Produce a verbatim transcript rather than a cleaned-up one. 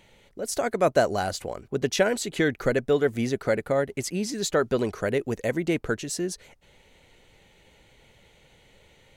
Let's talk about that last one. With the Chime Secured Credit Builder Visa credit card, it's easy to start building credit with everyday purchases